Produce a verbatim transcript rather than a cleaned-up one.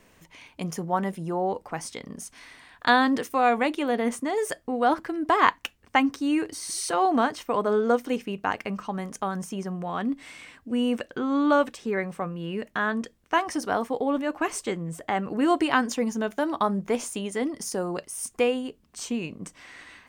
into one of your questions. And for our regular listeners, welcome back. Thank you so much for all the lovely feedback and comments on season one. We've loved hearing from you, and thanks as well for all of your questions. Um, we will be answering some of them on this season, so stay tuned.